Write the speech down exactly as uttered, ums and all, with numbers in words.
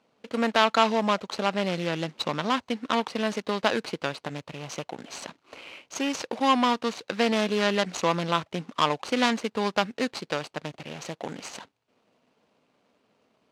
Kymmentä alkaa huomautuksella veneilijöille Suomenlahti aluksi länsituulta yksitoista metriä sekunnissa. Siis huomautus veneilijöille Suomenlahti aluksi länsituulta yksitoista metriä sekunnissa.